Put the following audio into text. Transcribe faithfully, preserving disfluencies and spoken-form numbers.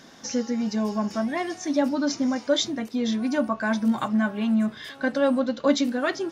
Если это видео вам понравится, я буду снимать точно такие же видео по каждому обновлению, которые будут очень коротенькие.